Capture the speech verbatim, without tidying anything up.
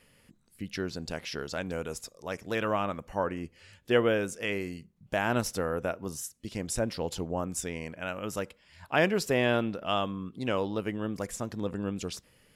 features and textures. I noticed like later on in the party, there was a banister that was became central to one scene. And it was like, I understand, um, you know, living rooms, like sunken living rooms are